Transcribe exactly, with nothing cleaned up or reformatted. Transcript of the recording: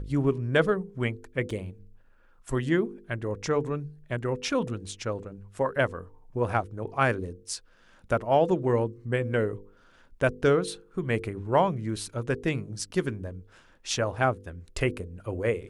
you will never wink again. For you and your children and your children's children forever will have no eyelids, that all the world may know that those who make a wrong use of the things given them shall have them taken away.